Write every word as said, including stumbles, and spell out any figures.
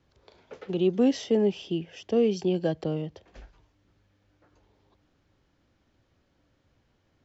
грибы свинухи что из них готовят